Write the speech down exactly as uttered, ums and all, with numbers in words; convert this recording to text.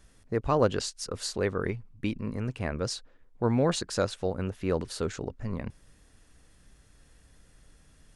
The apologists of slavery, beaten in the canvas, were more successful in the field of social opinion.